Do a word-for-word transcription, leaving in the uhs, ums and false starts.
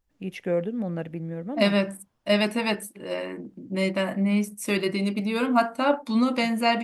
Hiç gördün mü onları bilmiyorum ama. Evet, evet, evet. Ee, neyden, ne söylediğini biliyorum. Hatta buna benzer